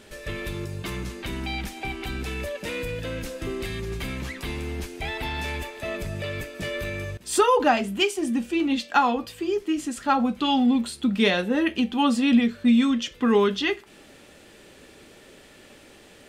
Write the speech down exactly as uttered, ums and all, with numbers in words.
So guys, this is the finished outfit. This is how it all looks together. It was really a huge project.